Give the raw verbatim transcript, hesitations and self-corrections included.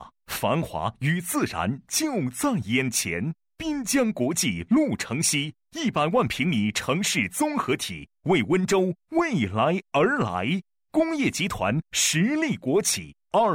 繁华与自然就在眼前。滨江国际路城西一百万平米城市综合体，为温州未来而来。工业集团实力国企。